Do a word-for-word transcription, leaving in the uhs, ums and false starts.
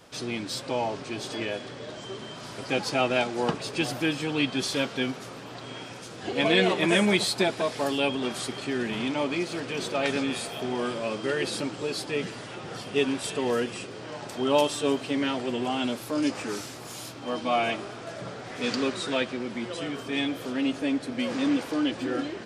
Actually installed just yet, but that's how that works. Just visually deceptive. And then, and then we step up our level of security. You know, these are just items for uh, very simplistic hidden storage. We also came out with a line of furniture whereby it looks like it would be too thin for anything to be in the furniture.